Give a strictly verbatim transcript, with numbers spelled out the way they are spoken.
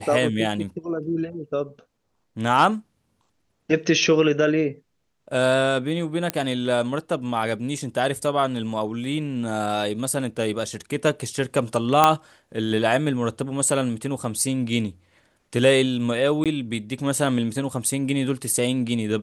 طب حام وسبت يعني. الشغلة دي ليه طب؟ نعم. سبت الشغل ده ليه؟ آه بيني وبينك يعني المرتب ما عجبنيش. انت عارف طبعا المقاولين، آه مثلا انت يبقى شركتك الشركة مطلعة اللي العامل مرتبه مثلا مئتين وخمسين جنيه، تلاقي المقاول بيديك مثلا من مئتين وخمسين جنيه دول تسعين جنيه. ده